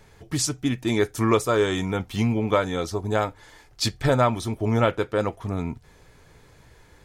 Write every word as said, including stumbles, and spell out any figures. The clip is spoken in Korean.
오피스 빌딩에 둘러싸여 있는 빈 공간이어서 그냥 집회나 무슨 공연할 때 빼놓고는